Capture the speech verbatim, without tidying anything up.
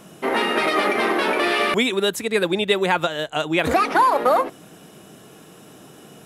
We let's get together. We need to. We have a. Uh, we got. That's all, folks.